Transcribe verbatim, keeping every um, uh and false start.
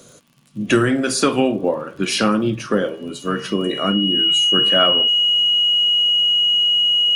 During the Civil War, the Shawnee Trail was virtually unused for cattle.